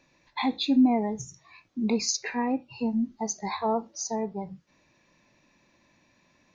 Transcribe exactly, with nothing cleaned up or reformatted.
Hachimeres described him as a health servant.